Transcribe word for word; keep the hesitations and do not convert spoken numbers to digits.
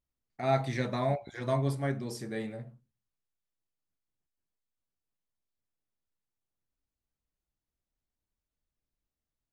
Ah, que já dá um, já dá um gosto mais doce daí, né?